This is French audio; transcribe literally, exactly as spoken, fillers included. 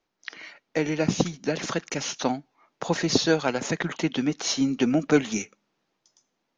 Elle est la fille d'Alfred Castan, professeur à la faculté de médecine de Montpellier.